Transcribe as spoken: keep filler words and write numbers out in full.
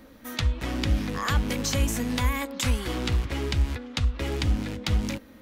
I've been chasing that dream.